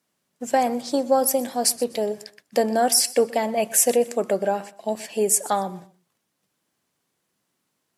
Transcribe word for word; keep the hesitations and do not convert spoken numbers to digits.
When he was in hospital, the nurse took an X-ray photograph of his arm.